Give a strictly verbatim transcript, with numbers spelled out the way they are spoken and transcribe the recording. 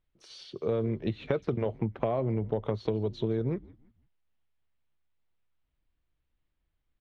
Ähm, ich hätte noch ein paar, wenn du Bock hast, darüber zu reden.